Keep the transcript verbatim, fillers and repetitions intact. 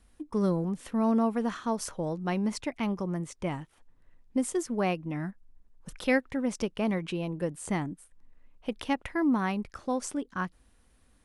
gloom thrown over the household by Mister Engelman's death, Missus Wagner, with characteristic energy and good sense, had kept her mind closely occupied